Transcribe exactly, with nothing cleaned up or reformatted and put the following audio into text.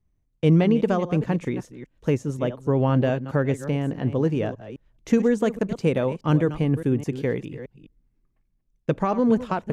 In many developing countries, places like Rwanda, Kyrgyzstan, and Bolivia, tubers like the potato underpin food security. The problem with hot